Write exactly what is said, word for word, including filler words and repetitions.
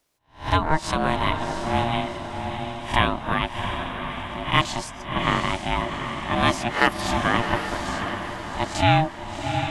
I work somewhere that really felt like that's just not ideal, unless you have to survive. But two,